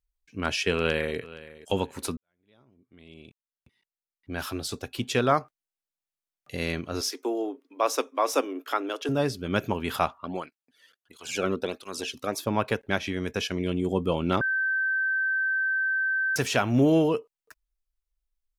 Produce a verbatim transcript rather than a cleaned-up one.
מאשר רוב הקבוצות באנגליה, מהכנסות הקיט שלה. אז הסיפור, ברסה, ברסה מבחינת מרצ'נדייז באמת מרוויחה המון. אני חושב שראינו את הנתון הזה של טרנספר מרקט, מאה שבעים ותשעה מיליון יורו בעונה. כסף שאמור